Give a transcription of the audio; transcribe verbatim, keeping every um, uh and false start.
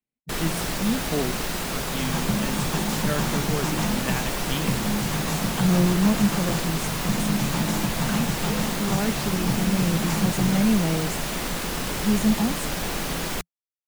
is evil for you as a character or as a thematic being? Oh, no intelligence. I think largely for me because in many ways he's an ulcer.